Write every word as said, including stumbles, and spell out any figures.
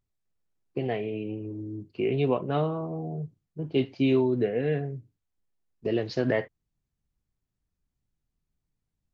Cái này kiểu như bọn nó nó chơi chiêu để để làm sao đạt